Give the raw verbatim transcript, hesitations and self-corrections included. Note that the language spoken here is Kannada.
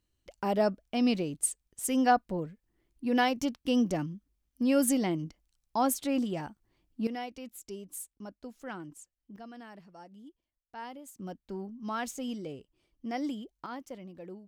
Arab Emirates, Singapore, United Kingdom, New Zealand, Australia, United States ಮತ್ತು ಫ್ರಾನ್ಸ್ (ಗಮನಾರ್ಹವಾಗಿ ಪ್ಯಾರಿಸ್ ಮತ್ತು ಮಾರ್ಸೆಯಿಲ್ಲೆ) ನಲ್ಲಿ ಆಚರಣೆಗಳು